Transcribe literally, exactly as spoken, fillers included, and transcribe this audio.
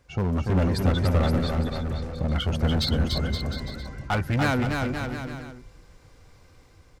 Solo nacionalistas catalanes van a sostenerse. Al final, al final